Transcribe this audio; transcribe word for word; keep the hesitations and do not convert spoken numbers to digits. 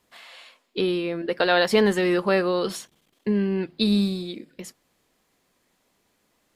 eh, de colaboraciones de videojuegos. Mm, y es